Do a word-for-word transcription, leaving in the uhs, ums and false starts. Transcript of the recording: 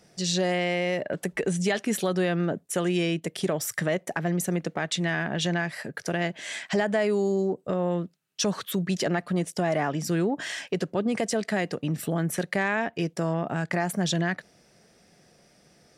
že tak z diaľky sledujem celý jej taký rozkvet a veľmi sa mi to páči na ženách, ktoré hľadajú, čo chcú byť a nakoniec to aj realizujú. Je to podnikateľka, je to influencerka, je to krásna žena,